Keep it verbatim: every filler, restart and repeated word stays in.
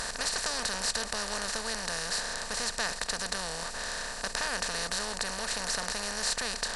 Mister Thornton stood by one of the windows, with his back to the door, apparently absorbed in washing something in the street.